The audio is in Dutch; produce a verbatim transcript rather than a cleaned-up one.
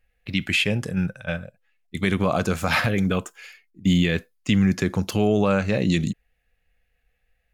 die patiënt. En uh, ik weet ook wel uit ervaring dat die uh, tien minuten controle, ja, je,